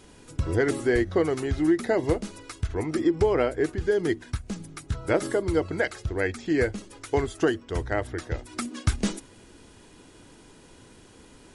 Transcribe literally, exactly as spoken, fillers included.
to help their economies recover from the Ebola epidemic. That's coming up next right here on Straight Talk Africa.